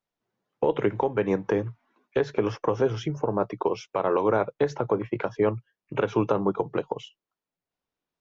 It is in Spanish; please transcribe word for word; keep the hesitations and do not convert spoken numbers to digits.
Otro inconveniente es que los procesos informáticos para lograr esta codificación resultan muy complejos.